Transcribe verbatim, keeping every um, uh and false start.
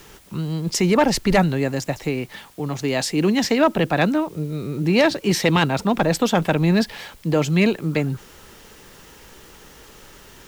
mmm, se lleva respirando ya desde hace unos días. Iruña se lleva preparando mmm, días y semanas, ¿no?, para estos Sanfermines dos mil veinte.